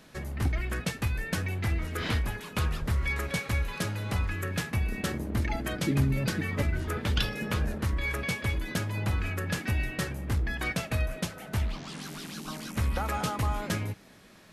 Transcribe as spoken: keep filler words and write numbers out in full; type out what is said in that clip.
Tingnan si Pat.